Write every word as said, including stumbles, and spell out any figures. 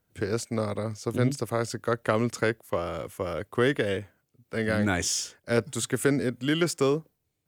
P S-nørder, så findes mm. der faktisk et godt gammelt trick fra, fra Quake af dengang. Nice. At du skal finde et lille sted,